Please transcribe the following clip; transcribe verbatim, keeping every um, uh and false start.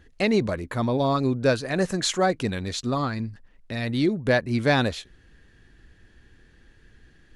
Anybody come along who does anything striking in this line, and you bet he vanishes.